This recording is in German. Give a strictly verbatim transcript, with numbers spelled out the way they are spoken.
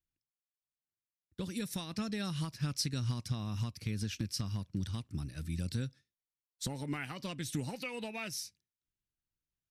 Doch ihr Vater, der hartherzige Harter Hartkäseschnitzer Hartmut Hartmann, erwiderte: »Sag mal, Hertha, bist du Harte oder was?«